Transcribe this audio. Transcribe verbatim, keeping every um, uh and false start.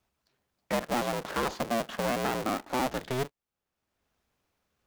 It was impossible to remember all the details.